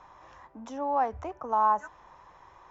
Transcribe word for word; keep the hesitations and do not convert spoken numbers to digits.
джой ты класс